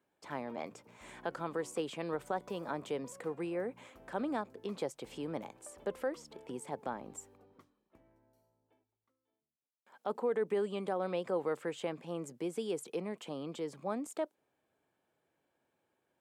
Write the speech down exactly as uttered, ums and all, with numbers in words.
Retirement. A conversation reflecting on Jim's career coming up in just a few minutes. But first, these headlines. A quarter billion dollar makeover for Champaign's busiest interchange is one step